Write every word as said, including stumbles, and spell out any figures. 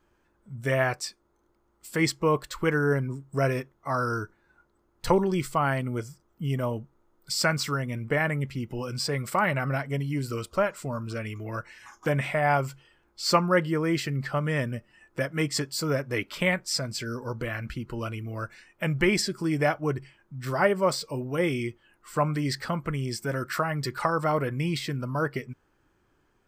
that Facebook, Twitter, and Reddit are totally fine with, you know, censoring and banning people and saying, fine, I'm not going to use those platforms anymore, then have some regulation come in that makes it so that they can't censor or ban people anymore. And basically that would drive us away from these companies that are trying to carve out a niche in the market.